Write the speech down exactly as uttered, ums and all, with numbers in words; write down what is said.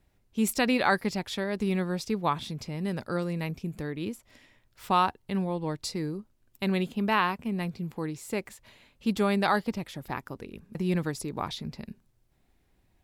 He studied architecture at the University of Washington in the early nineteen thirties, fought in World War Two, and when he came back in nineteen forty-six, he joined the architecture faculty at the University of Washington.